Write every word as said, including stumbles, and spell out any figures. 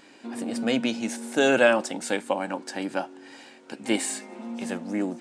I think it's maybe his third outing so far in Octava, but this is a real